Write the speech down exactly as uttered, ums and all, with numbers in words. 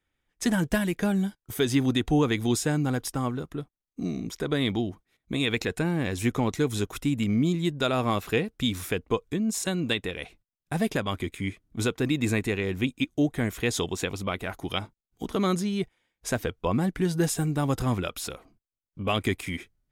Tu sais, dans le temps à l'école, là, vous faisiez vos dépôts avec vos scènes dans la petite enveloppe. Là. Hum, c'était bien beau. Mais avec le temps, à ce vieux compte-là vous a coûté des milliers de dollars en frais, puis vous ne faites pas une scène d'intérêt. Avec la Banque Q, vous obtenez des intérêts élevés et aucun frais sur vos services bancaires courants. Autrement dit, ça fait pas mal plus de scènes dans votre enveloppe, ça. Banque Q.